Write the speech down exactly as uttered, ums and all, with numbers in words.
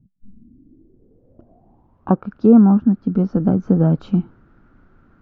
А какие можно тебе задать задачи?